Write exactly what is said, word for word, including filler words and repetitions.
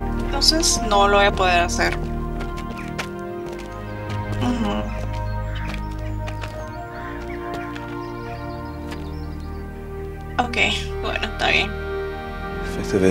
Entonces no lo voy a poder hacer. Uh-huh. Ok, bueno, está bien.